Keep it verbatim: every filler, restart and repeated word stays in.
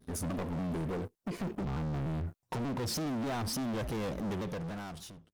che sono proprio un debole. Comunque Silvia, Silvia che deve perdonarci.